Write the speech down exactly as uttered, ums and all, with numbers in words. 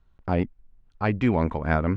I, I do, Uncle Adam.